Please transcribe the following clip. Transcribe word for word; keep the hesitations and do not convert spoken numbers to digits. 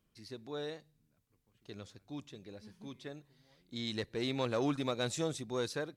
Si se puede, que nos escuchen, que las escuchen, y les pedimos la última canción, si puede ser,